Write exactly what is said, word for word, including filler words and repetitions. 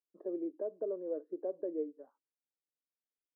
Responsabilitat de la Universitat de Lleida.